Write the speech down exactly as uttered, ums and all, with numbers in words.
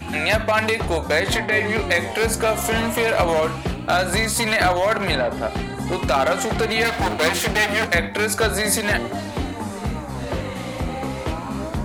अनन्या पांडे को best debut actress का film fair award जी सिने award मिला था, तो तारा सुतारिया को बेस्ट डेब्यू एक्ट्रेस का जी सिने